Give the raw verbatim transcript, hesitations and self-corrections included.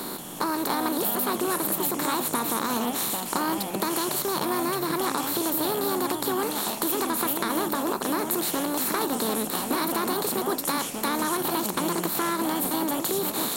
Und äh, man liest es halt nur, aber es ist nicht so greifbar für einen. Und dann denke ich mir immer, ne, wir haben ja auch viele Seen hier in der Region, die sind aber fast alle, warum auch immer, zum Schwimmen nicht freigegeben. Ne, also da denke ich mir, gut, da, da lauern vielleicht andere Gefahren, ne, Seen sind tief,